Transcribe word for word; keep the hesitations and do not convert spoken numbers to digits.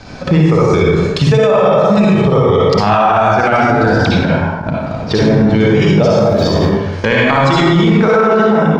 페이서스 기세가 상당히 좋더라고요. 아, 제가 말씀드렸습니다. 제가 그 페이가 네, 아, 지금 이 가까지는